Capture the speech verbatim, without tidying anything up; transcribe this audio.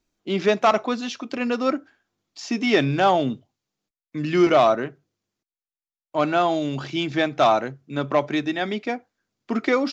inventar coisas que o treinador decidia não melhorar ou não reinventar na própria dinâmica, porque os